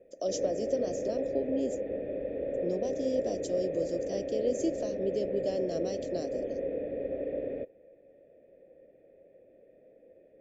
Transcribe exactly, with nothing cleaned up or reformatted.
آشپزیتان اصلا خوب نیست. نوبت یه بچه های بزرگتر که رسید فهمیده بودن نمک نداره.